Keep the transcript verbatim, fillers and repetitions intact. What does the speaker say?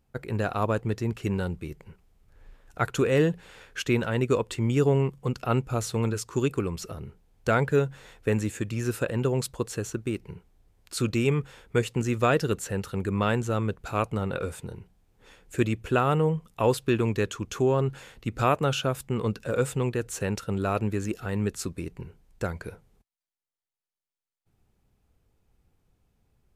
in der Arbeit mit den Kindern beten. Aktuell stehen einige Optimierungen und Anpassungen des Curriculums an. Danke, wenn Sie für diese Veränderungsprozesse beten. Zudem möchten Sie weitere Zentren gemeinsam mit Partnern eröffnen. Für die Planung, Ausbildung der Tutoren, die Partnerschaften und Eröffnung der Zentren laden wir Sie ein, mitzubeten. Danke.